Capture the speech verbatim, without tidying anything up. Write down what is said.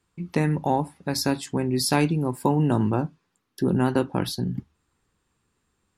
Read them off as such when reciting a phone number to another person.